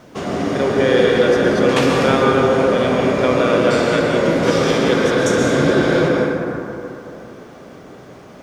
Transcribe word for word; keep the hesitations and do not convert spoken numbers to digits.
Creo que la selección lo ha mostrado, los compañeros han mostrado la, la, la actitud que se debía hacer.